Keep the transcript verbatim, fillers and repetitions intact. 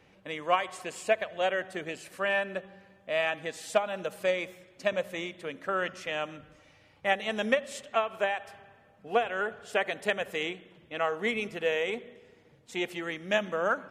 And he writes this second letter to his friend and his son in the faith, Timothy, to encourage him. And in the midst of that letter, Second Timothy, in our reading today, see if you remember,